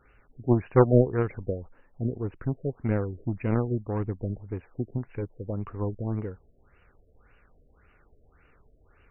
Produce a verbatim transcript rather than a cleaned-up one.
grew still more irritable, and it was Princess Mary who generally bore the brunt of his frequent fits of unprovoked anger.